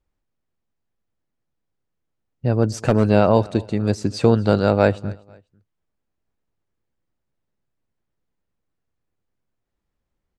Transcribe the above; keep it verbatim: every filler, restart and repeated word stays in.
Ja, aber das kann man ja auch durch die Investitionen dann erreichen.